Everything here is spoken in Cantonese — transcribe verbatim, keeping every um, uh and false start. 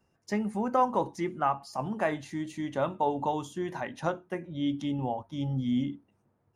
政府當局接納審計署署長報告書提出的意見和建議